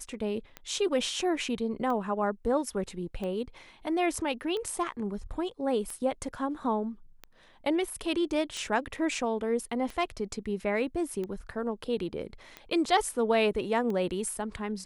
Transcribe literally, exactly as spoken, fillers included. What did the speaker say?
Yesterday, she was sure she didn't know how our bills were to be paid, and there's my green satin with point lace yet to come home." And Miss Katydid shrugged her shoulders and affected to be very busy with Colonel Katydid, in just the way that young ladies sometimes